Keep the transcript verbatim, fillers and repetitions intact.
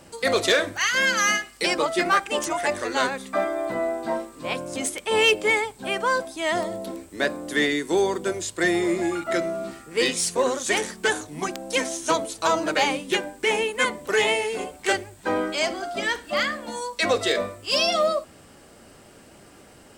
Ibbeltje? Ah, Ibbeltje maakt niet zo gek geluid. Netjes eten, Ibbeltje. Met twee woorden spreken. Wees voorzichtig, moet je soms allebei je benen breken. Ibbeltje, ja moe. Ibbeltje. Eeuw.